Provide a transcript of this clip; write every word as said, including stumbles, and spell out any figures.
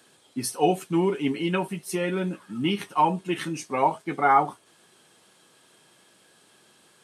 ist oft nur im inoffiziellen, nicht amtlichen Sprachgebrauch